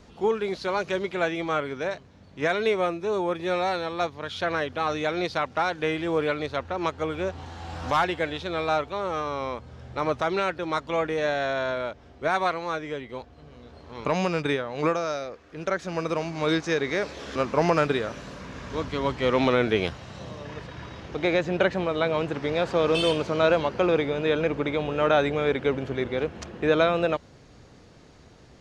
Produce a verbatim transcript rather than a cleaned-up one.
Cool drinks எல்லாம் chemical அதிகமாக இருக்குது. இளநீ வந்து ஒரிஜினலாக நல்லா ஃப்ரெஷ்ஷான ஐட்டம். அது இளநீ சாப்பிட்டா டெய்லி ஒரு இளநீ சாப்பிட்டா மக்களுக்கு பாடி கண்டிஷன் நல்லாயிருக்கும். நம்ம தமிழ்நாட்டு மக்களுடைய வியாபாரமும் அதிகரிக்கும். ரொம்ப நன்றியா, உங்களோட இன்ட்ராக்ஷன் பண்ணது ரொம்ப மகிழ்ச்சியாக இருக்குது. ரொம்ப நன்றியா. ஓகே ஓகே ரொம்ப நன்றிங்க. ஓகே கேஸ், இன்ட்ராக்ஷன் பண்ணலாம் கவனிச்சிருப்பீங்க. ஸோ அவர் வந்து ஒன்று சொன்னார், மக்கள் வரைக்கும் வந்து இளநீர் குடிக்க முன்னோட அதிகமாகவே இருக்குது அப்படின்னு சொல்லியிருக்காரு. இதெல்லாம் வந்து நம்ம